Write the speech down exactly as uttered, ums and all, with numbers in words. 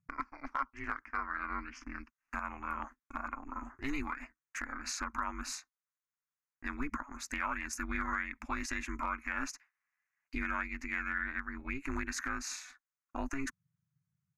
You don't cover, I don't understand. I don't know. I don't know. Anyway, Travis, I promise, and we promise the audience that we are a PlayStation podcast. You and I get together every week and we discuss all things